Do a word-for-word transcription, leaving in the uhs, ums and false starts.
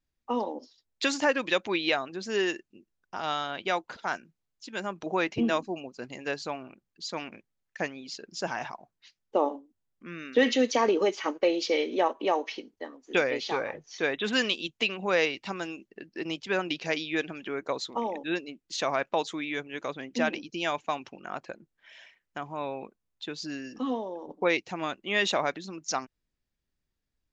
哦，就是态度比较不一样，就是呃要看，基本上不会听到嗯，父母整天在送送看医生，是还好。懂。所嗯，以就家里会常备一些药药品这样子给对小孩吃。对对，就是你一定会，他们呃你基本上离开医院，他们就会告诉你，哦，就是你小孩抱出医院，他们就告诉你家里一嗯，定要放普拿疼，然后就是哦，会他们因为小孩不是什么长。